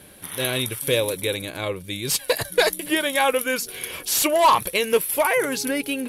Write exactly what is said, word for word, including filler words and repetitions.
I need to fail at getting out of these. Getting out of this swamp! And the fire is making